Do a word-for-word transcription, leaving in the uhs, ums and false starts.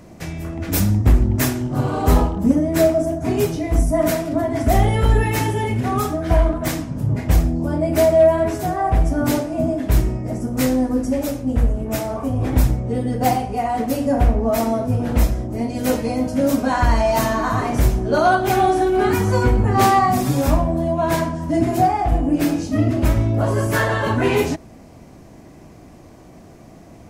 Billy was a preacher's son. When his daddy would raise and he called him out. When they got around and started talking, that's the one that would take me walking. In the backyard we go walking. Then he looked into my eyes. Lord knows in my surprise, the only one who could ever reach me was the son of a preacher.